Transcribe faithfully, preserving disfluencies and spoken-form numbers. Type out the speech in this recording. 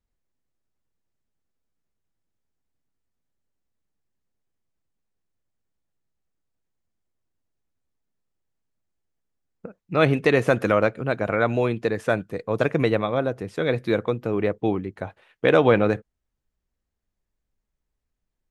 No, es interesante, la verdad que es una carrera muy interesante. Otra que me llamaba la atención era estudiar contaduría pública. Pero bueno,